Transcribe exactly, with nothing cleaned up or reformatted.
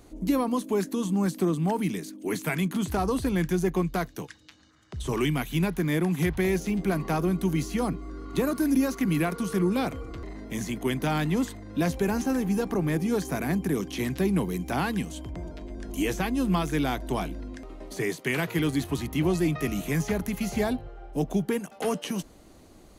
Llevamos puestos nuestros móviles o están incrustados en lentes de contacto. Solo imagina tener un G P S implantado en tu visión. Ya no tendrías que mirar tu celular. En cincuenta años, la esperanza de vida promedio estará entre ochenta y noventa años. diez años más de la actual. Se espera que los dispositivos de inteligencia artificial ocupen ocho